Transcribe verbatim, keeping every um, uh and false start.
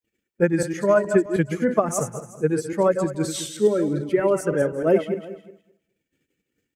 that has tried to, to trip us up, that has tried to destroy, was jealous of our relationship.